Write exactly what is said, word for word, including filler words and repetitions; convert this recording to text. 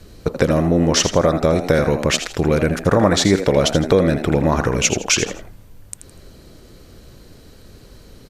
Tavoitteena on muun muassa parantaa Itä-Euroopasta tulleiden romanisiirtolaisten toimeentulomahdollisuuksia.